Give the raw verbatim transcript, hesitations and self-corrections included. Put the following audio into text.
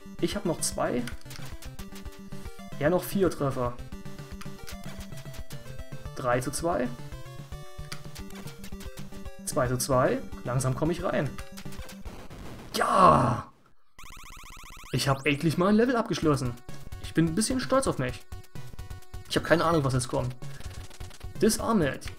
Ich habe noch zwei. Er noch vier Treffer. drei zu zwei. zwei zu zwei. Langsam komme ich rein. Ja! Ich habe endlich mal ein Level abgeschlossen. Ich bin ein bisschen stolz auf mich. Ich habe keine Ahnung, was jetzt kommt. Disarmed.